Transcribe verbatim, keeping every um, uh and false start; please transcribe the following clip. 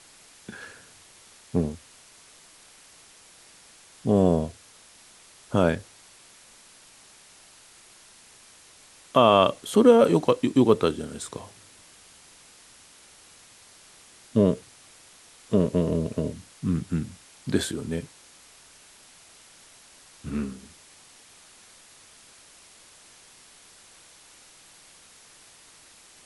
うん。おー、はい。ああ、それはよか、よ、よかったじゃないですか。うん、うん、うん、うん、うん、うん、うん。ですよね。うん。